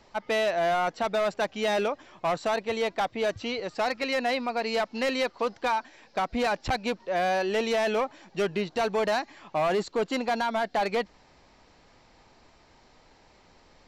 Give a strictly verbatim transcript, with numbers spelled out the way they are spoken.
यहाँ पे अच्छा व्यवस्था किया है लोग, और सर के लिए काफ़ी अच्छी, सर के लिए नहीं मगर ये अपने लिए खुद का काफ़ी अच्छा गिफ्ट ले लिया है लोग, जो डिजिटल बोर्ड है। और इस कोचिंग का नाम है टारगेट